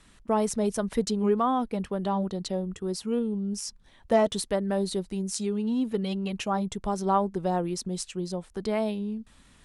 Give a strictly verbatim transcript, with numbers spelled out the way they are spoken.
Bryce made some fitting remark and went out and home to his rooms, there to spend most of the ensuing evening in trying to puzzle out the various mysteries of the day.